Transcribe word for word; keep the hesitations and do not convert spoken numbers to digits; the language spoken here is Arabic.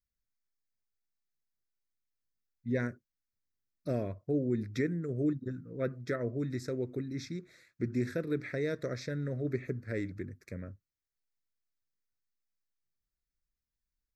يعني اه هو الجن، وهو اللي رجع، وهو اللي سوى كل اشي. بده يخرب حياته عشان هو بحب هاي البنت كمان.